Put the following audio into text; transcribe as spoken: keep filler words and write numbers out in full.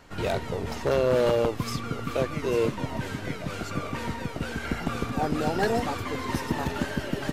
Yakon clubs, effective. On no metal?